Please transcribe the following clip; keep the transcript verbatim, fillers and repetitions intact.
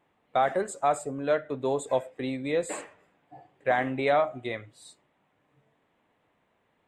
Battles are similar to those of previous Grandia games.